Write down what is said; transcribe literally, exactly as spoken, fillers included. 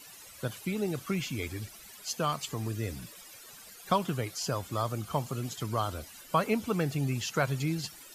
that feeling appreciated starts from within. Cultivate self-love and confidence to RADA. By implementing these strategies,